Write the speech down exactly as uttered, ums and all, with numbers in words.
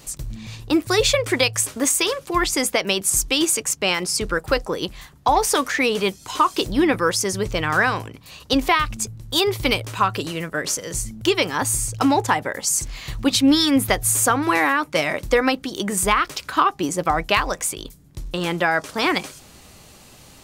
Inflation predicts the same forces that made space expand super quickly also created pocket universes within our own. In fact, infinite pocket universes, giving us a multiverse, which means that somewhere out there, there might be exact copies of our galaxy and our planet.